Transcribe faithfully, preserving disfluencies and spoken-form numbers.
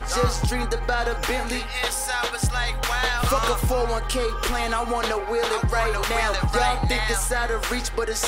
Just dreamed about a Bentley. Inside was like wow. Fuck a four one K plan, I wanna wheel it right now. Y'all think it's out of reach, but it's